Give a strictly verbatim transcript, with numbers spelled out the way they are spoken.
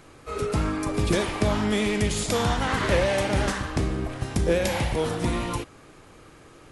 Και έχω μείνει στον αέρα, έχω μείνει